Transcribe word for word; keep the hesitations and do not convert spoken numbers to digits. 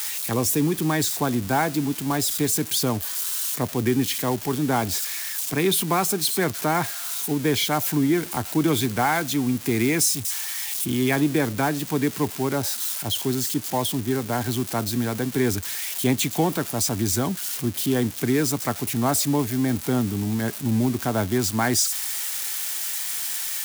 elas têm muito mais qualidade e muito mais percepção para poder identificar oportunidades. Para isso, basta despertar ou deixar fluir a curiosidade, o interesse e a liberdade de poder propor as, as coisas que possam vir a dar resultados imediatos da empresa. E a gente conta com essa visão, porque a empresa, para continuar se movimentando num, num mundo cada vez mais